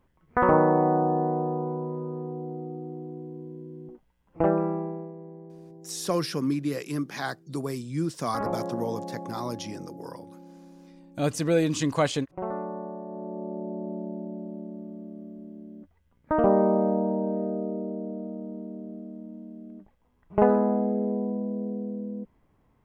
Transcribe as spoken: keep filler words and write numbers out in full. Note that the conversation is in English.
Social media impact the way you thought about the role of technology in the world? Oh, it's a really interesting question.